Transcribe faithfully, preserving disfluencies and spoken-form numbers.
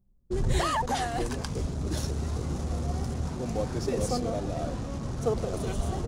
Con botte sulla sono... sotto la